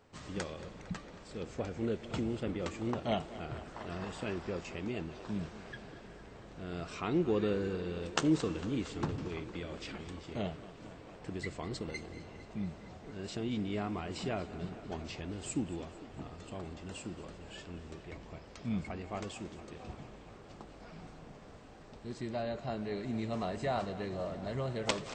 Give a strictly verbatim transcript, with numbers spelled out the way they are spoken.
比较这傅海峰的进攻算比较凶的，啊啊，然后算比较全面的，嗯。呃，韩国的攻守能力相对会比较强一些，嗯，特别是防守的能力，嗯，呃，像印尼啊、马来西亚可能往前的速度啊，啊，抓往前的速度啊，相对会比较快，嗯，发接发的速度比较快。尤其大家看这个印尼和马来西亚的这个男双选手。